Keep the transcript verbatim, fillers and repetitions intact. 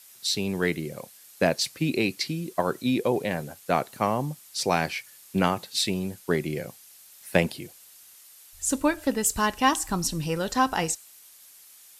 Scene Radio. That's P-A-T-R-E-O-N dot com slash Not Scene Radio. Thank you. Support for this podcast comes from Halo Top Ice.